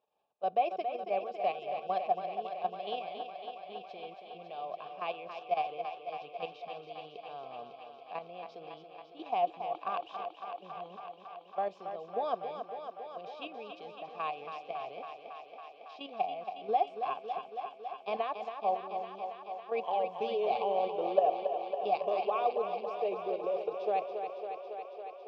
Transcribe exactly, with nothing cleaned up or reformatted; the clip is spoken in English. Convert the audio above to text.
But basically, they were saying once a, man, a man reaches, you know, a higher status educationally, um, financially, he has more options. Mm-hmm. Versus a woman, when she reaches the higher status, she has less options. And I totally freaking see that. On the level. Yeah. But why would you say you're less attractive?